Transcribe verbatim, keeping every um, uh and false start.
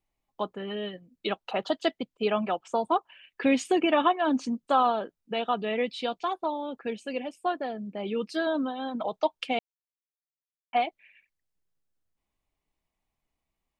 거든. 이렇게 챗지피티 이런 게 없어서 글쓰기를 하면 진짜 내가 뇌를 쥐어짜서 글쓰기를 했어야 되는데 요즘은 어떻게 해?